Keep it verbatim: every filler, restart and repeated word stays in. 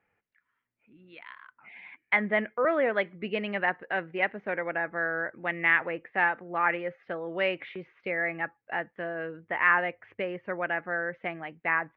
Yeah. And then earlier, like beginning of ep- of the episode or whatever, when Nat wakes up, Lottie is still awake. She's staring up at the the attic space or whatever, saying like bad